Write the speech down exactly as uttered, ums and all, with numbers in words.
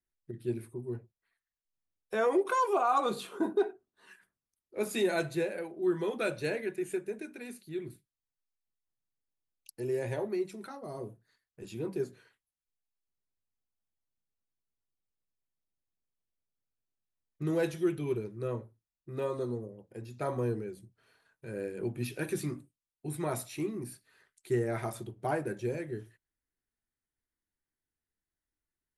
Porque ele ficou gordo. É um cavalo, tipo. Assim, a Ja- o irmão da Jagger tem setenta e três quilos. Ele é realmente um cavalo. É gigantesco. Não é de gordura, não. Não, não, não, não. É de tamanho mesmo. É, o bicho... é que assim, os mastins, que é a raça do pai da Jagger,